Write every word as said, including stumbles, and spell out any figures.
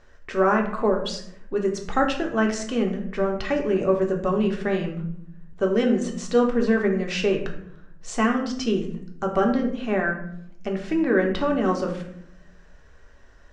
Dried corpse, with its parchment-like skin drawn tightly over the bony frame, the limbs still preserving their shape, sound teeth, abundant hair, and finger and toenails of